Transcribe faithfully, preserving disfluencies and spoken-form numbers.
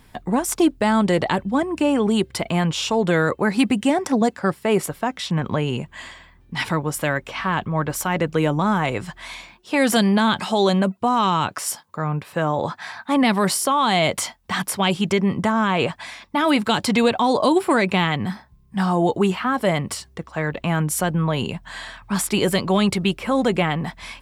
Rusty bounded at one gay leap to Anne's shoulder, where he began to lick her face affectionately. Never was there a cat more decidedly alive. "Here's a knothole in the box," groaned Phil. "I never saw it. That's why he didn't die. Now we've got to do it all over again." "No, we haven't," declared Anne suddenly. "Rusty isn't going to be killed again.